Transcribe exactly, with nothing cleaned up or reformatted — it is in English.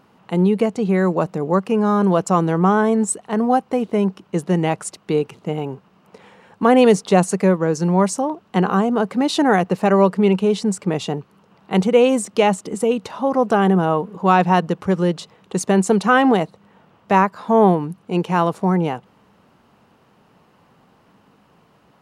And you get to hear what they're working on, what's on their minds, and what they think is the next big thing. My name is Jessica Rosenworcel, and I'm a commissioner at the Federal Communications Commission. And today's guest is a total dynamo who I've had the privilege to spend some time with back home in California.